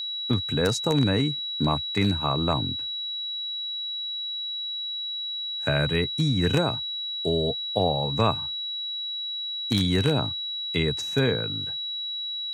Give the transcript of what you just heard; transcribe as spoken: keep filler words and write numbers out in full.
Uppläst av mig, Martin Halland. Här är Ira och Ava. Ira är ett föl.